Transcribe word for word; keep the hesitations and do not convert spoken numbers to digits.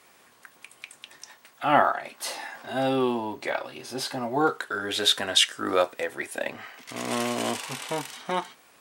Alright. Oh, golly. Is this going to work, or is this going to screw up everything?